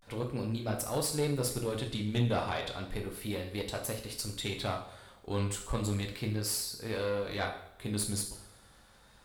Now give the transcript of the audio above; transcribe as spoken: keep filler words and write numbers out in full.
drücken und niemals ausleben. Das bedeutet, die Minderheit an Pädophilen wird tatsächlich zum Täter und konsumiert Kindes, äh, ja, Kindesmissbrauch.